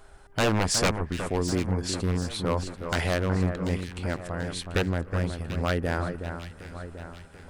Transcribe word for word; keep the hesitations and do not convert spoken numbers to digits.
I had my supper before leaving the steamer, so I had only to make a campfire, spread my blanket, and lie down.